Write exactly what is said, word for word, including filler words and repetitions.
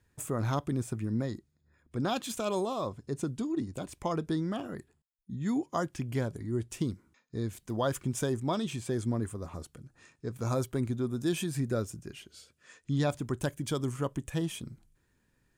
for unhappiness of your mate. But not just out of love. It's a duty. That's part of being married. You are together. You're a team. If the wife can save money, she saves money for the husband. If the husband can do the dishes, he does the dishes. You have to protect each other's reputation.